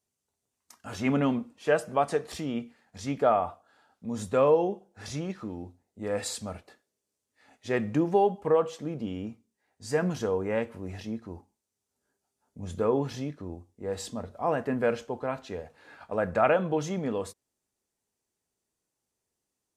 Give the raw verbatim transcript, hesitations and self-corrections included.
Římanům šest dvacet tři říká, mzdou hříchu je smrt. Že důvod, proč lidi zemřou, je kvůli hříchu. Mzdou hříchu je smrt. Ale ten verš pokračuje. Ale darem Boží milosti